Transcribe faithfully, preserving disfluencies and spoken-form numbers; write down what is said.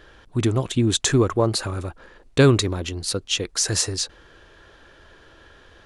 We do not use two at once, however. Don't imagine such excesses.